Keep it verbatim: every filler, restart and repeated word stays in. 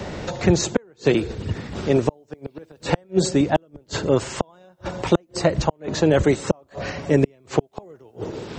conspiracy involving the River Thames, the element of fire, plate tectonics, and every thug in the M four corridor.